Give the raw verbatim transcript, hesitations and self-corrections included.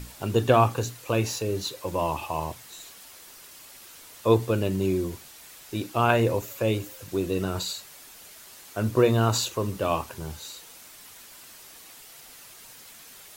and the darkest places of our hearts. Open anew the eye of faith within us, and bring us from darkness.